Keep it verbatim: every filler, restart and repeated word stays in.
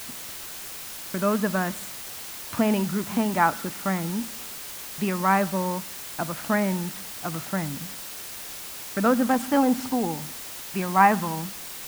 For those of us planning group hangouts with friends, the arrival of a friend of a friend. For those of us still in school, the arrival